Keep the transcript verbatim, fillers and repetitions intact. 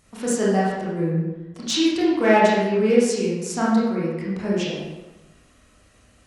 The officer left the room. The chieftain gradually reassumed some degree of composure.